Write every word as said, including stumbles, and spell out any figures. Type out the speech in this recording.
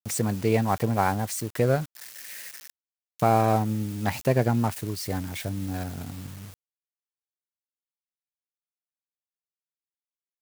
نفسي ماديا واعتمد على نفسي وكده، فمحتاج اجمع فلوس يعني عشان